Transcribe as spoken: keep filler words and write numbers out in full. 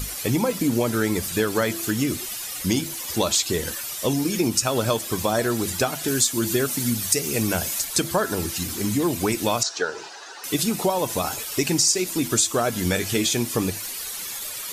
And you might be wondering if they're right for you. Meet PlushCare, a leading telehealth provider with doctors who are there for you day and night to partner with you in your weight loss journey. If you qualify, they can safely prescribe you medication from the